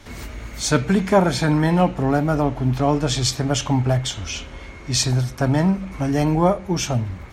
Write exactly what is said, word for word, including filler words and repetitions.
S'aplica recentment el problema del control de sistemes complexos, i certament la llengua ho són.